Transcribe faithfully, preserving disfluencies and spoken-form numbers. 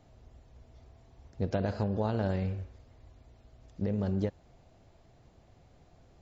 Người ta đã không quá lời để mệnh danh